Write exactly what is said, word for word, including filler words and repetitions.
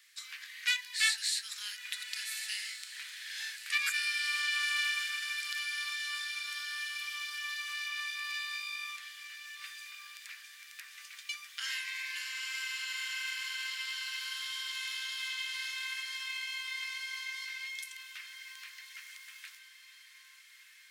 Ce sera tout à fait